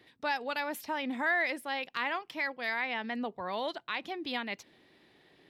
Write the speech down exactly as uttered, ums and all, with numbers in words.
But what I was telling her is like, I don't care where I am in the world. I can be on a t-